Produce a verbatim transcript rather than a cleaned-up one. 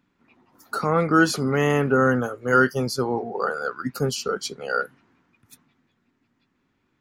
Congressman during the American Civil War and the Reconstruction era.